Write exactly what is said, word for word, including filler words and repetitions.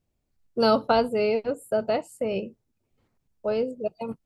Não, fazer eu até sei. Pois é.